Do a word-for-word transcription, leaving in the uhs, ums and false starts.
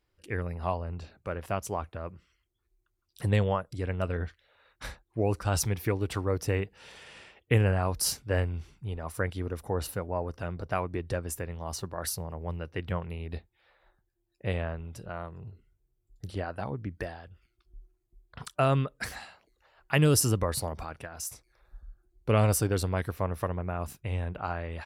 Erling Haaland. But if that's locked up and they want yet another world-class midfielder to rotate in and out, then, you know, Frankie would, of course, fit well with them. But that would be a devastating loss for Barcelona, one that they don't need. And, um, yeah, that would be bad. Um, I know this is a Barcelona podcast, but honestly, there's a microphone in front of my mouth, and I